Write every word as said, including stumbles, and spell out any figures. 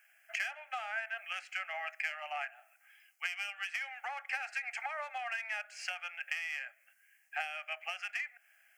Channel nine in Lister, North Carolina. We will resume broadcasting tomorrow morning at seven a.m. Have a pleasant evening.